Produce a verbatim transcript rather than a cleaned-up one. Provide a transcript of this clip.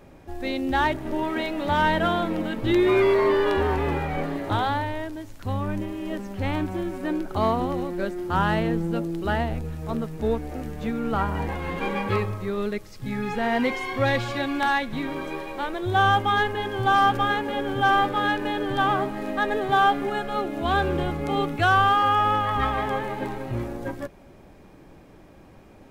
Be night pouring light on the dew. I'm as corny as Kansas in August, high as the flag on the fourth of July. If you'll excuse an expression I use, I'm in love, I'm in love, I'm in love, I'm in love, I'm in love with a wonderful guy.